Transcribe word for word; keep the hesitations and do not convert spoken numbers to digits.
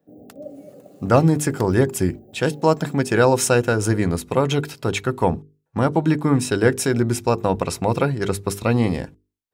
Данный цикл лекций – часть платных материалов сайта зе винус проджект точка ком. Мы опубликуем все лекции для бесплатного просмотра и распространения.